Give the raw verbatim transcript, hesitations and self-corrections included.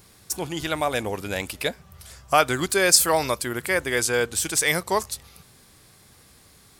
is nog niet helemaal in orde, denk ik, hè? Ah, de route is veranderd natuurlijk, hè. Er is, uh, de stoet is ingekort.